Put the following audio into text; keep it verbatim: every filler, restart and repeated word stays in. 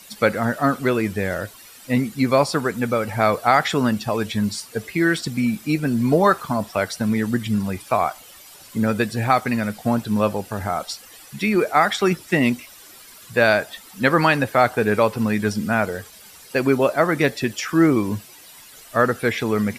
but aren't, aren't really there. And you've also written about how actual intelligence appears to be even more complex than we originally thought, you know, that's happening on a quantum level, perhaps. Do you actually think that, never mind the fact that it ultimately doesn't matter, that we will ever get to true artificial or mechanical